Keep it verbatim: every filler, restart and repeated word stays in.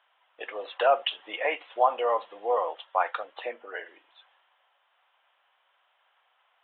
It was dubbed the eighth wonder of the world by contemporaries.